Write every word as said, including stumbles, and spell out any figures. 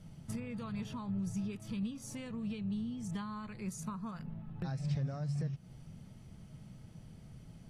دانش آموزی تنیس روی میز در اصفهان از کلاس